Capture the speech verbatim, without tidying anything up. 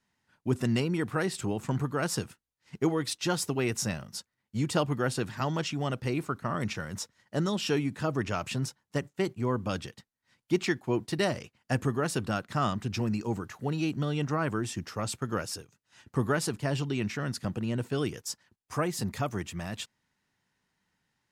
with the Name Your Price tool from Progressive. It works just the way it sounds. You tell Progressive how much you want to pay for car insurance, and they'll show you coverage options that fit your budget. Get your quote today at Progressive dot com to join the over twenty-eight million drivers who trust Progressive. Progressive Casualty Insurance Company and Affiliates. Price and coverage match.